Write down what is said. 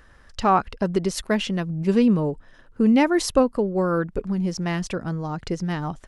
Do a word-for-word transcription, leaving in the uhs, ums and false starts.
talked of the discretion of Grimaud, who never spoke a word but when his master unlocked his mouth.